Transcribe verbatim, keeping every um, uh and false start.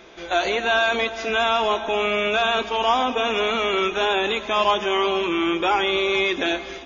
أَإِذَا مِتْنَا وَكُنَّا تُرَابًا ذَلِكَ رَجْعٌ بَعِيدٌ